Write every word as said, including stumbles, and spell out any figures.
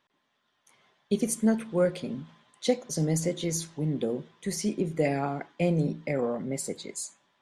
If it's not working, check the Messages window to see if there are any error messages.